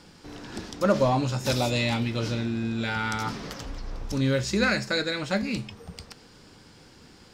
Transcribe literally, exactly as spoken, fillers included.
Bueno, pues vamos a hacer la de amigos de la universidad, esta que tenemos aquí.